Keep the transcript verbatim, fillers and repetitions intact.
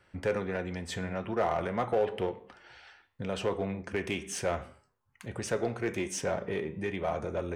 all'interno di una dimensione naturale, ma colto nella sua concretezza, e questa concretezza è derivata dalle